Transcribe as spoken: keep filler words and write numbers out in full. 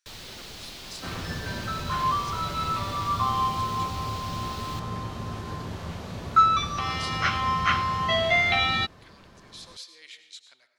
Associations connect.